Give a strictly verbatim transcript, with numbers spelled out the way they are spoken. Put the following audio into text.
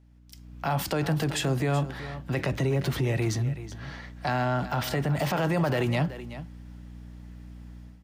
Αυτό ήταν το επεισόδιο δεκατρία του Φλιαρίζεν. Αυτά ήταν... Έφαγα δύο μανταρίνια.